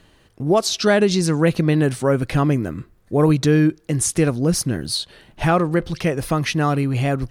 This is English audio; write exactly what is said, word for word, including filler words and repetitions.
What strategies are recommended for overcoming them? What do we do instead of listeners? How to replicate the functionality we had with